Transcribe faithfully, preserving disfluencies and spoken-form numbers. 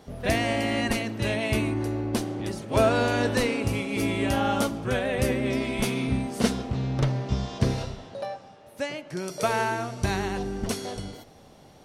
If anything is worthy of praise, think about that.